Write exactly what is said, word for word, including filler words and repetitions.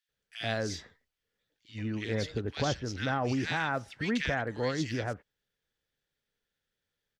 as you answer the questions. Now we have three categories. You have